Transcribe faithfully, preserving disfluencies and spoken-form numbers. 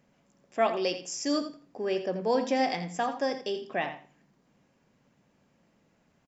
Frog Leg Soup Kueh Kemboja and Salted Egg Crab